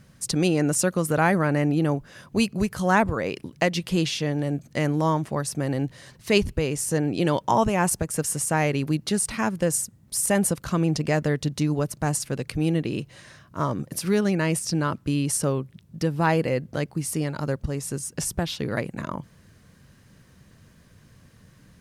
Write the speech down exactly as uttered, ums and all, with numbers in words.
To me, in the circles that I run in, you know, we, we collaborate, education and, and law enforcement and faith-based and, you know, all the aspects of society. We just have this sense of coming together to do what's best for the community. Um, it's really nice to not be so divided like we see in other places, especially right now.